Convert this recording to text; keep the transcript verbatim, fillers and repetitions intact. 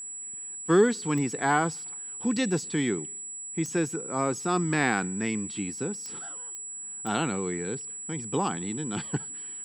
First, when he's asked, who did this to you? He says, uh, some man named Jesus. I don't know who he is. I mean, he's blind. He didn't know.